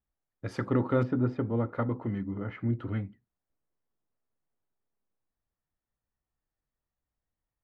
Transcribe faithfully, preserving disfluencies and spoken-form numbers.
Essa crocância da cebola acaba comigo. Eu acho muito ruim.